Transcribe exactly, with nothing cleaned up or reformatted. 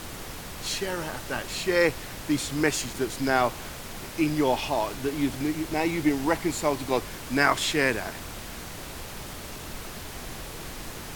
Share out of that. Share this message that's now in your heart, that you've now you've been reconciled to God. Now share that.